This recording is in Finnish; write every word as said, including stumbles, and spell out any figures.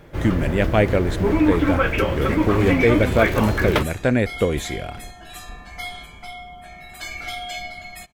Kymmeniä paikallismurteita, joiden puhujat eivät välttämättä ymmärtäneet toisiaan.